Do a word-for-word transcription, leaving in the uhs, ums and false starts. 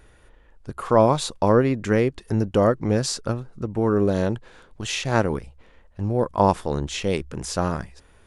The cross, already draped in the dark mists of the borderland, was shadowy and more awful in shape and size.